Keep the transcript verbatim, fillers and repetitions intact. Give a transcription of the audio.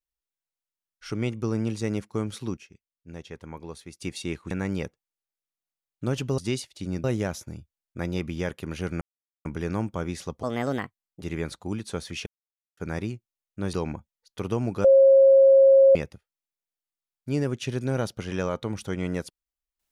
Шуметь было нельзя ни в коем случае, иначе это могло свести все их на нет. Ночь была здесь, в тени, была ясной. На небе ярким жирным блином повисла полная луна. Деревенскую улицу освещали фонари, но из дома с трудом угадали метов. Нина в очередной раз пожалела о том, что у нее нет